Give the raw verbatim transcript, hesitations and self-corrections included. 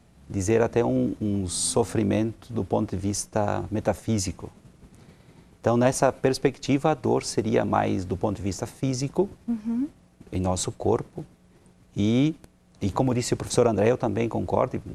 dizer até um, um sofrimento do ponto de vista metafísico. Então, nessa perspectiva, a dor seria mais do ponto de vista físico, uhum. em nosso corpo. E, e como disse o professor André, eu também concordo,